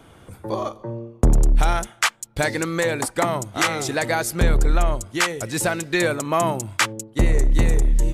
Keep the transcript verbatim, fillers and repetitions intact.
Fuck. Huh? Packing the mail, it's gone. Yeah. Shit like I smell cologne. Yeah. I just signed a deal, I'm on. Yeah, yeah.